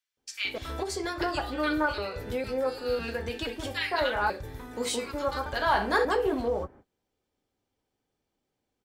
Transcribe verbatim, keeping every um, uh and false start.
もしなんかいろんな留学ができる機会がある募集があったら何でも